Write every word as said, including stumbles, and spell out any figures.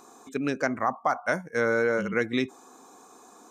kenakan rapat eh, uh, hmm. regulator